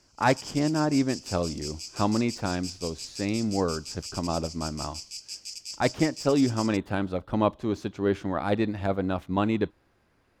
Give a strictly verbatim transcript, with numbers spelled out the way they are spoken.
I cannot even tell you how many times those same words have come out of my mouth. I can't tell you how many times I've come up to a situation where I didn't have enough money to